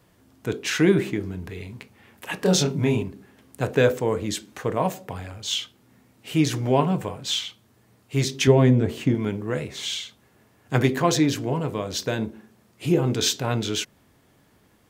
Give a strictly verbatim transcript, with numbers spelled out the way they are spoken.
the true human being, that doesn't mean that therefore he's put off by us. He's one of us. He's joined the human race. And because he's one of us, then he understands us.